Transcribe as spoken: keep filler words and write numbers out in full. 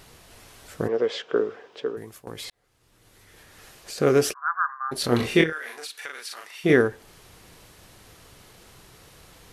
for another screw to reinforce. So this lever mounts on here and this pivots on here.